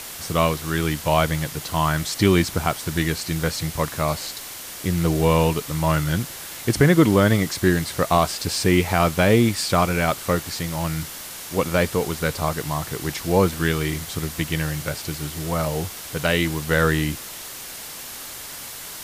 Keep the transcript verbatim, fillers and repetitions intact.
that I was really vibing at the time. Still is perhaps the biggest investing podcast in the world at the moment. It's been a good learning experience for us to see how they started out focusing on what they thought was their target market, which was really sort of beginner investors as well. But they were very